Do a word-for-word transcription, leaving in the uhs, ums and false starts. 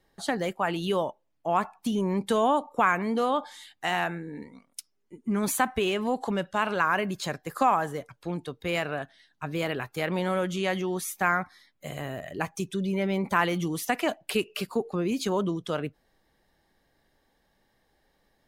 dai quali io ho attinto quando ehm, non sapevo come parlare di certe cose, appunto per avere la terminologia giusta, eh, l'attitudine mentale giusta, che, che, che come vi dicevo ho dovuto ripetere.